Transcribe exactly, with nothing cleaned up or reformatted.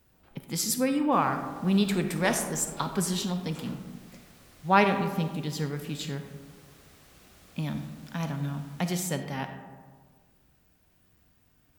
If this is where you are, we need to address this oppositional thinking. Why don't you think you deserve a future? Anne, I don't know. I just said that.